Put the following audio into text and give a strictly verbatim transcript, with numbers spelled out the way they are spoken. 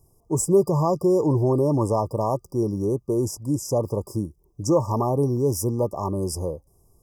اس نے کہا کہ انہوں نے مذاکرات کے لیے پیشگی شرط رکھی جو ہمارے لیے ذلت آمیز ہے۔